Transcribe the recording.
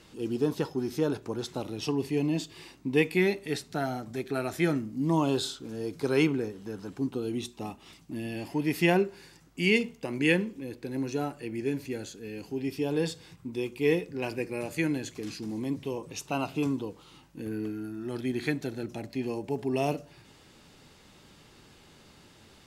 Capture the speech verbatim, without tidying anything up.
evidencias judiciales por estas resoluciones de que esta declaración no es eh, creíble desde el punto de vista eh, judicial, y también eh, tenemos ya evidencias eh, judiciales de que las declaraciones que en su momento están haciendo eh, los dirigentes del Partido Popular